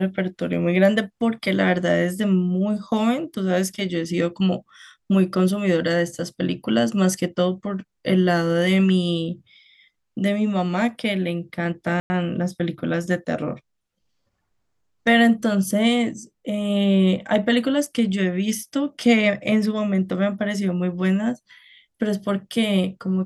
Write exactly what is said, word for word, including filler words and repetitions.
repertorio muy grande porque la verdad desde muy joven, tú sabes que yo he sido como muy consumidora de estas películas, más que todo por el lado de mi, de mi mamá que le encantan las películas de terror. Pero entonces, eh, hay películas que yo he visto que en su momento me han parecido muy buenas, pero es porque como